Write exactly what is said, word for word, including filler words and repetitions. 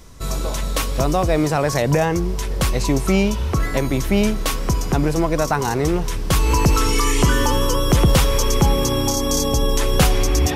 Contoh kayak misalnya sedan, S U V, M P V, hampir semua kita tanganin lah.